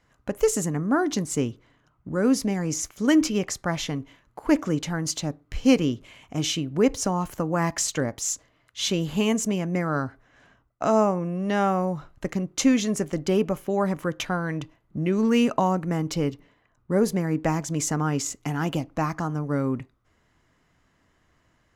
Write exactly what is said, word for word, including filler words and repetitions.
But this is an emergency. Rosemary's flinty expression quickly turns to pity as she whips off the wax strips. She hands me a mirror. Oh no, the contusions of the day before have returned, newly augmented. Rosemary bags me some ice, and I get back on the road.